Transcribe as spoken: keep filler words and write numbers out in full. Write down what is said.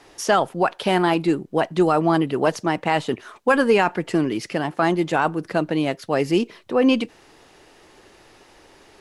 self. What can I do? What do I want to do? What's my passion? What are the opportunities? Can I find a job with company X Y Z? Do I need to